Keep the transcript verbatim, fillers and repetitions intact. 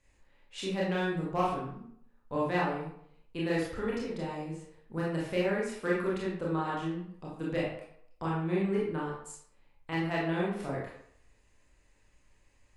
She had known the bottom, or valley, in those primitive days when the fairies frequented the margin of the beck on moonlit nights, and had known folk